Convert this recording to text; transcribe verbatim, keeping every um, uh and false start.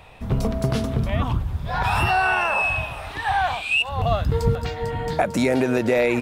At the end of the day,